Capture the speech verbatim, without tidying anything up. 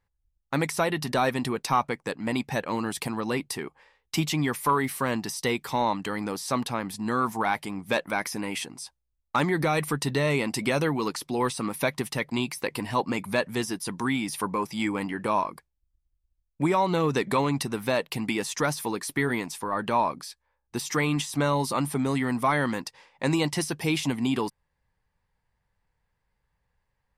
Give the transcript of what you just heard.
I'm excited to dive into a topic that many pet owners can relate to, teaching your furry friend to stay calm during those sometimes nerve-wracking vet vaccinations. I'm your guide for today, and together we'll explore some effective techniques that can help make vet visits a breeze for both you and your dog. We all know that going to the vet can be a stressful experience for our dogs. The strange smells, unfamiliar environment, and the anticipation of needles